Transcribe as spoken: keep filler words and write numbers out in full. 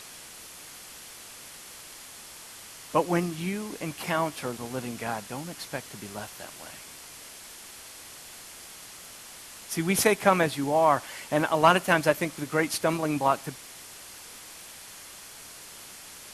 But when you encounter the living God, don't expect to be left that way. See, we say come as you are, and a lot of times I think the great stumbling block to